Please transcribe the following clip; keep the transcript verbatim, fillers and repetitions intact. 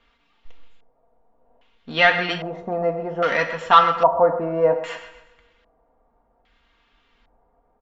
Я, глядишь, ненавижу, это самый плохой певец.